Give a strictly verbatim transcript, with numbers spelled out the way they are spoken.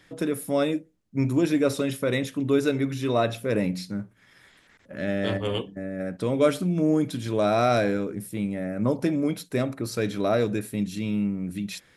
o telefone em duas ligações diferentes com dois amigos de lá diferentes, né? Aham. É, então eu gosto muito de lá. Eu, enfim, é, não tem muito tempo que eu saí de lá. Eu defendi em vinte.